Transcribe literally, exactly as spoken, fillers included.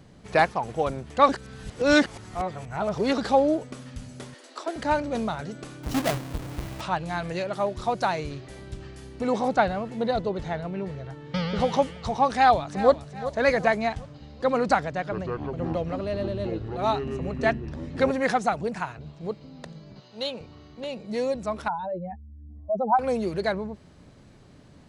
แจ็คสองคนก็เออเอาทำงานแล้วเขาเขาค่อนข้างที่เป็นหมาที่ที่แบบผ่านงานมาเยอะแล้วเขาเข้าใจไม่รู้เข้าใจนะไม่ได้เอาตัวไปแทนเขาไม่รู้เหมือนกันนะเขาเขาเขาคล่องแคล่วอ่ะสมมติใช้เล่นกับแจ็คเนี้ยก็มารู้จักกับแจ็คกันหนึ่งดมๆแล้วก็เล่นๆๆแล้วก็สมมติแจ็คคือมันจะมีคำสั่งพื้นฐานสมมตินิ่งนิ่งยืนสองขาอะไรเงี้ยพอสักพักหนึ่งอยู่ด้วยกันปุ๊บ